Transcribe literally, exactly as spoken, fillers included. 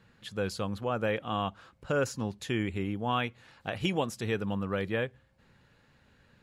of those songs, why they are personal to he, why uh, he wants to hear them on the radio.